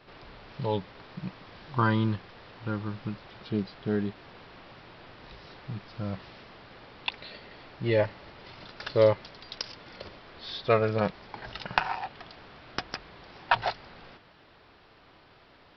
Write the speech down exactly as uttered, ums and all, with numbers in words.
Well, grain, whatever, but see it's dirty. It's, uh, yeah, so, started up.